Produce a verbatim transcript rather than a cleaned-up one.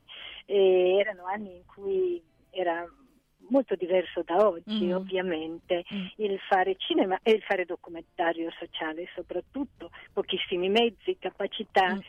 E erano anni in cui era molto diverso da oggi, mm. ovviamente, mm. il fare cinema e il fare documentario sociale, soprattutto, pochissimi mezzi, capacità, mm.